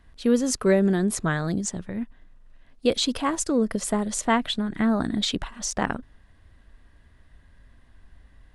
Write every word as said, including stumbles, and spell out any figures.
She was as grim and unsmiling as ever, yet she cast a look of satisfaction on Alan as she passed out.